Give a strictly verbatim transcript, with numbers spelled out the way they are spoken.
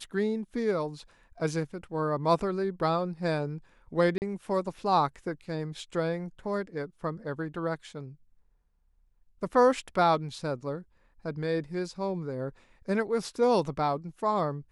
green fields as if it were a motherly brown hen waiting for the flock that came straying toward it from every direction. The first Bowden settler had made his home there, and it was still the Bowden farm,